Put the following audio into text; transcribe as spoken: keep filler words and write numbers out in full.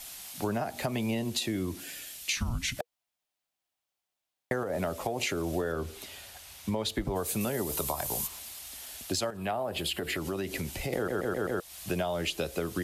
We're not coming into church era in our culture where most people are familiar with the Bible. Does our knowledge of Scripture really compare the knowledge that the